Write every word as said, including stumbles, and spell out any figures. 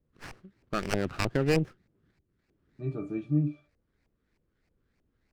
War ein neuer Park erwähnt? Nee, tatsächlich nicht.